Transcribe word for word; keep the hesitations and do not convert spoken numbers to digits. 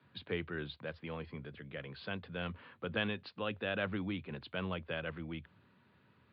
newspapers, that's the only thing that they're getting sent to them. But then it's like that every week, and it's been like that every week.